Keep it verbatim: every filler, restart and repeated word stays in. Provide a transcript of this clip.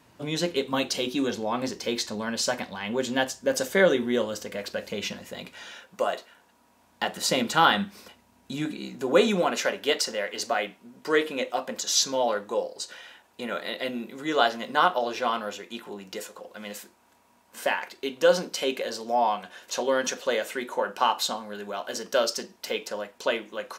music, it might take you as long as it takes to learn a second language, and that's that's a fairly realistic expectation, I think. But at the same time, you the way you want to try to get to there is by breaking it up into smaller goals, you know, and, and realizing that not all genres are equally difficult. I mean, if fact, it doesn't take as long to learn to play a three-chord pop song really well as it does to take to like play like